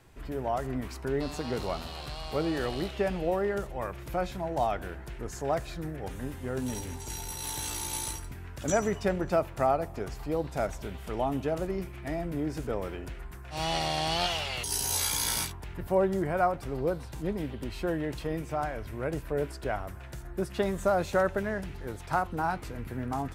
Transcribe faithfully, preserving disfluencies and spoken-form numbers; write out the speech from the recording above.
Your logging experience a good one. Whether you're a weekend warrior or a professional logger, the selection will meet your needs. And every TimberTough product is field tested for longevity and usability. Before you head out to the woods, you need to be sure your chainsaw is ready for its job. This chainsaw sharpener is top-notch and can be mounted